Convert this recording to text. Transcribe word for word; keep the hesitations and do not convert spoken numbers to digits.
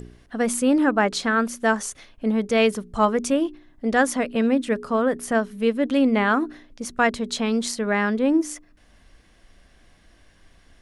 Have I seen her by chance thus in her days of poverty? And does her image recall itself vividly now, despite her changed surroundings?